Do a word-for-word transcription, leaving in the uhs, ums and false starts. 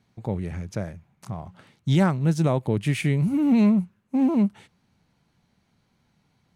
狗也还在，哦，一样，那只老狗继续，嗯嗯。